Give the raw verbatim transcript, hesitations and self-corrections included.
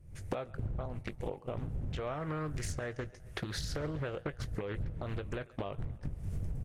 Bug bounty program, Joanna decided to sell her exploit on the black market.